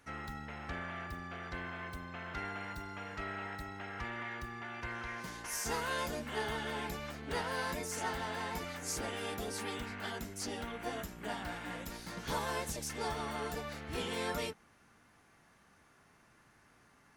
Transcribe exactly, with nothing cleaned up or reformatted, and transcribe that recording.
Silent night, not inside. Sleigh bells ring until the night. Hearts explode, here we